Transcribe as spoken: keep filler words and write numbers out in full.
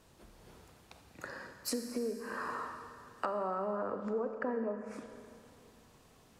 to see uh, what kind of